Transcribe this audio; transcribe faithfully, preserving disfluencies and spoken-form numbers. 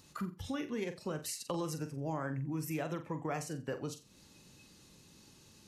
completely eclipsed Elizabeth Warren, who was the other progressive that was